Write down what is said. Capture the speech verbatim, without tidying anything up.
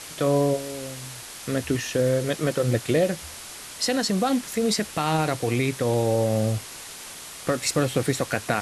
το, με, τους, με, με τον Leclerc σε ένα συμβάν που θύμισε πάρα πολύ το, τις πρώτες στροφές στο Κατάρ.